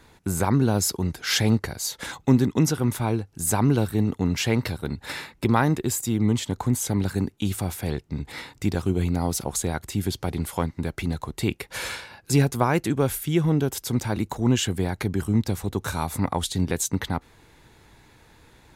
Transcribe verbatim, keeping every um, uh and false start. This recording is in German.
Sammlers und Schenkers und in unserem Fall Sammlerin und Schenkerin. Gemeint ist die Münchner Kunstsammlerin Eva Felten, die darüber hinaus auch sehr aktiv ist bei den Freunden der Pinakothek. Sie hat weit über vierhundert zum Teil ikonische Werke berühmter Fotografen aus den letzten knapp